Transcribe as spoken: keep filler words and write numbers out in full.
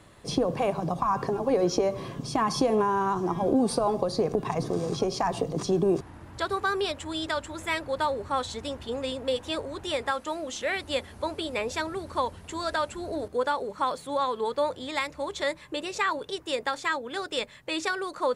气流配合的话，可能会有一些下陷啊，然后雾凇，或是也不排除有一些下雪的几率。 交通方面，初一到初三，国道五号始定平林，每天五点到中午十二点封闭南向路口；初二到初五，国道五号苏澳罗东宜兰头城，每天下午一点到下午六点，北向路口